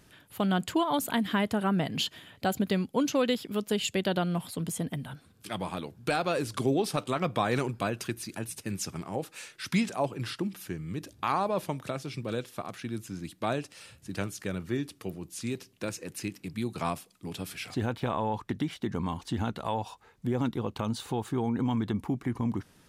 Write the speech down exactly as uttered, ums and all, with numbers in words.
Von Natur aus ein heiterer Mensch. Das mit dem unschuldig wird sich später dann noch so ein bisschen ändern. Aber hallo, Berber ist groß, hat lange Beine und bald tritt sie als Tänzerin auf, spielt auch in Stummfilmen mit, aber vom klassischen Ballett verabschiedet sie sich bald. Sie tanzt gerne wild, provoziert, das erzählt ihr Biograf Lothar Fischer. Sie hat ja auch Gedichte gemacht, sie hat auch während ihrer Tanzvorführungen immer mit dem Publikum gesprochen.